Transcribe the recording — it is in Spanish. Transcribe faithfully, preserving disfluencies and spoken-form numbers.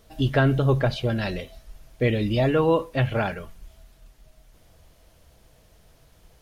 y cantos ocasionales, pero el diálogo es raro.